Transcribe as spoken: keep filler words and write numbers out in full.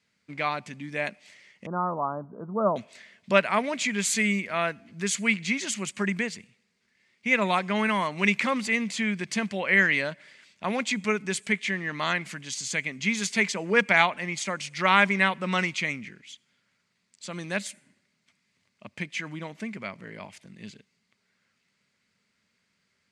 God to do that in our lives as well. But I want you to see uh, this week, Jesus was pretty busy. He had a lot going on. When he comes into the temple area, I want you to put this picture in your mind for just a second. Jesus takes a whip out and he starts driving out the money changers. So, I mean, that's a picture we don't think about very often, is it?